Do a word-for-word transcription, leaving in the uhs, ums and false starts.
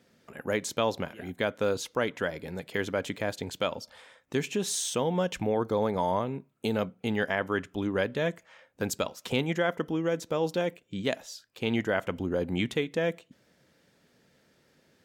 right? Spells matter. Yeah. You've got the sprite dragon that cares about you casting spells. There's just so much more going on in a in your average blue-red deck than spells. Can you draft a blue-red spells deck? Yes. Can you draft a blue-red mutate deck?